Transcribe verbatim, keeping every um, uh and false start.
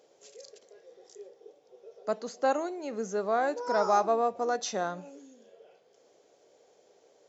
потусторонние вызывают кровавого палача